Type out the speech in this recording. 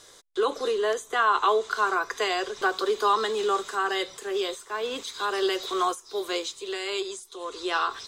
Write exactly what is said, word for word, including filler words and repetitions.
Locurile astea au caracter datorită oamenilor care trăiesc aici, care le cunosc poveștile, istoria.